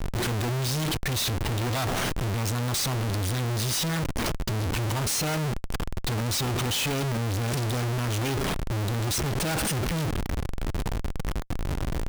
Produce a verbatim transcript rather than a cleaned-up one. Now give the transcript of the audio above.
de musique, puis se produira dans un ensemble de vingt musiciens, dans les plus grandes salles. Terence Percussion nous a également joué dans le spectacle, et puis